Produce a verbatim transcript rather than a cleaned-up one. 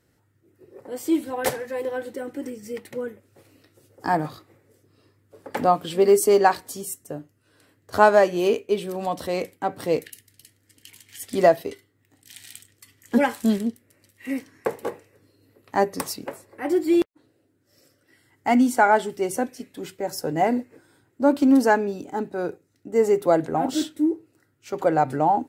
Ah si, j'allais rajouter un peu des étoiles. Alors, donc je vais laisser l'artiste travailler et je vais vous montrer après ce qu'il a fait. Voilà. À tout de suite. À tout de suite. Anis a rajouté sa petite touche personnelle. Donc, il nous a mis un peu des étoiles blanches. Un peu de tout. Chocolat blanc.